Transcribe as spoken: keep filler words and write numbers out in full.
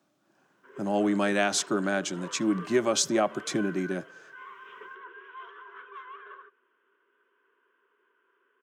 than all we might ask or imagine, that you would give us the opportunity to